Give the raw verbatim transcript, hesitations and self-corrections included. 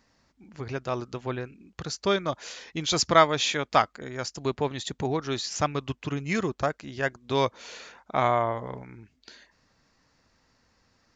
виглядали доволі пристойно. Інша справа, що так, я з тобою повністю погоджуюсь саме до турніру, так, як до а,